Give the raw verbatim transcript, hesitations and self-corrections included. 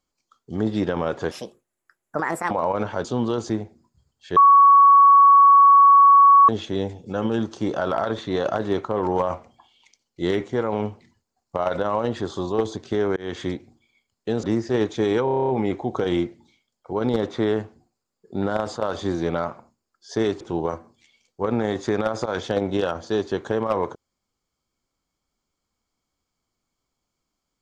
miji da matar shi kuma an samu a wani hadisi sun zo su shi na mulki al'arshi ya aje kan ruwa ya yi kiran fadawan shi su zo su kewaye shi in sai ya ce yau me kuka yi, wani ya ce na sa shi zina sai ya tuba, wannan ya ce na sa shan giya sai ya ce kai ma baka